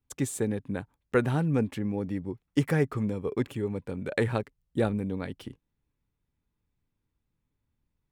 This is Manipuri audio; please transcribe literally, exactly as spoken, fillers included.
ꯒꯤ ꯁꯦꯅꯦꯠꯅ ꯄ꯭ꯔꯙꯥꯟ ꯃꯟꯇ꯭ꯔꯤ ꯃꯣꯗꯤꯕꯨ ꯏꯀꯥꯏ ꯈꯨꯝꯅꯕ ꯎꯠꯈꯤꯕ ꯃꯇꯝꯗ ꯑꯩꯍꯥꯛ ꯌꯥꯝꯅ ꯅꯨꯡꯉꯥꯏꯈꯤ ꯫